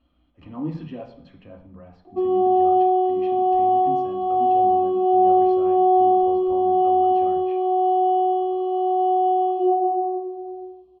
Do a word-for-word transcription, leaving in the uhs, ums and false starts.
I can only suggest, Mister Chaffin-Brass continued the judge, that you should obtain the consent of the gentleman on the other side to a postponement of my charge.